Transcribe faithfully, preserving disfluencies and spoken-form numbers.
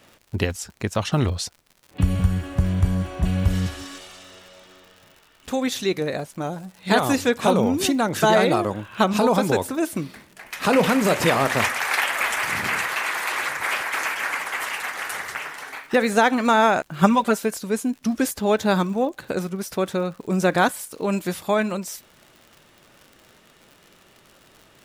Und jetzt geht's auch schon los. Tobi Schlegel erstmal. Herzlich ja, willkommen. Hallo, vielen Dank für die Einladung. Hamburg, hallo Hamburg. Was willst du wissen? Hallo Hansa-Theater. Ja, wir sagen immer, Hamburg, was willst du wissen? Du bist heute Hamburg, also du bist heute unser Gast und wir freuen uns